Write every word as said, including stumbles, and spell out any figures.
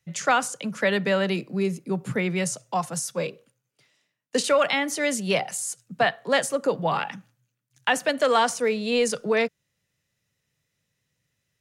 trust and credibility with your previous offer suite? The short answer is yes, but let's look at why. I've spent the last three years working